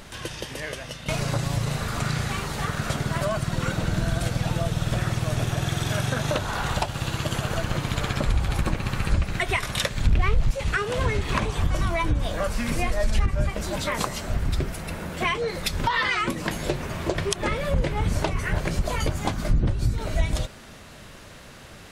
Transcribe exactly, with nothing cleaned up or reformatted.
We have to try to touch each other. Okay? But if you run on this, I'm just trying to touch you.